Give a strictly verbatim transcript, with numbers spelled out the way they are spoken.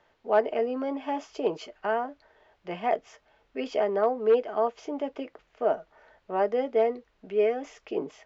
One element has changed are the hats, which are now made of synthetic fur rather than bear skins.